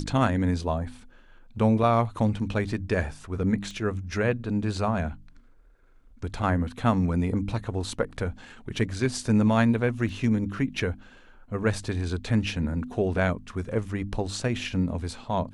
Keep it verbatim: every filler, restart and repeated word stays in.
time in his life, Danglars contemplated death with a mixture of dread and desire. The time had come when the implacable spectre which exists in the mind of every human creature arrested his attention and called out with every pulsation of his heart